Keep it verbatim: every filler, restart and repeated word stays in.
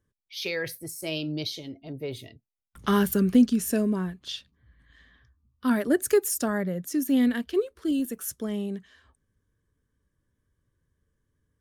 shares the same mission and vision. Awesome. Thank you so much. All right, let's get started. Suzanne, uh, can you please explain